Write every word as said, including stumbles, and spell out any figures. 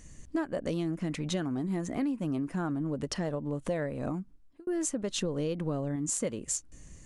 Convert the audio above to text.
Not that the young country gentleman has anything in common with the titled Lothario, who is habitually a dweller in cities.